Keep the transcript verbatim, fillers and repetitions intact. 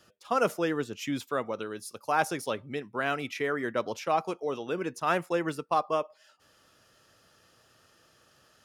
ton of flavors to choose from, whether it's the classics like mint brownie, cherry, or double chocolate, or the limited time flavors that pop up.